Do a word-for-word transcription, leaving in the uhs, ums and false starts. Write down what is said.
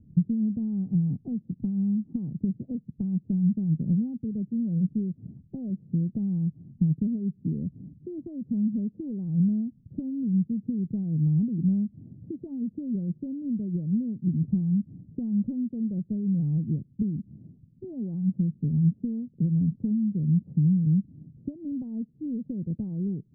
进入到呃二十八号，就是二十八章这样子。我们要读的经文是二十到啊最后一节。智慧从何处来呢？聪明之处在哪里呢？是像一切有生命的眼目隐藏，像空中的飞鸟眼闭。灭亡和死亡说，我们风闻其名。神明白智慧的道路，